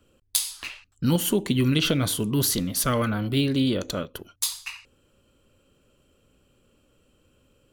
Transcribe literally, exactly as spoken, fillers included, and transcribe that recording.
Nusu ukijumlisha na sudusi ni sawa na mbili ya tatu.